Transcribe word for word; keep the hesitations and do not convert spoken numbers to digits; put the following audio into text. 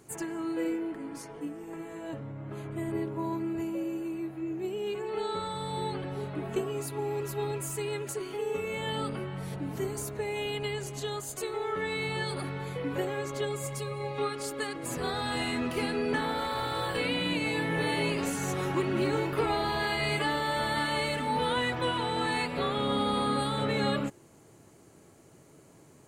still lingers here, and it won't leave me alone. These wounds won't seem to heal. This pain is just too real. There's just too much that time cannot erase. When you cried, I'd wipe away all of your